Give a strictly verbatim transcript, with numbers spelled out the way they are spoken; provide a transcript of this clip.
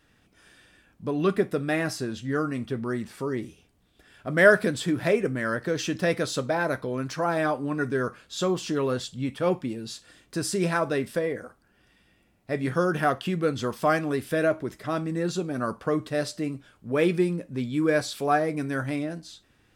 But look at the masses yearning to breathe free. Americans who hate America should take a sabbatical and try out one of their socialist utopias to see how they fare. Have you heard how Cubans are finally fed up with communism and are protesting, waving the U S flag in their hands?